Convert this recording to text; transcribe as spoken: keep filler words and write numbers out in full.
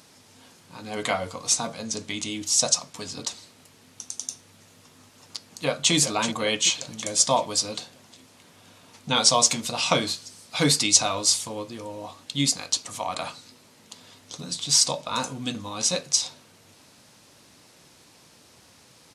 And there we go, I've got the Snap N Z B D setup wizard. Yeah, choose a language and go start wizard. Now it's asking for the host, host details for your Usenet provider. So let's just stop that, we'll minimise it.